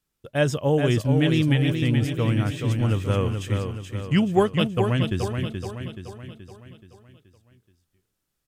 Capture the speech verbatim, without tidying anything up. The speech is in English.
As always, As always many, many, many things many going on. She's one of those. You work like the renters.